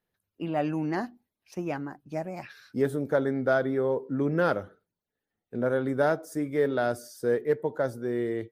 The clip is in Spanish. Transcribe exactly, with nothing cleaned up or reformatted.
Y la luna se llama Yareach. Y es un calendario lunar. En la realidad sigue las eh, épocas de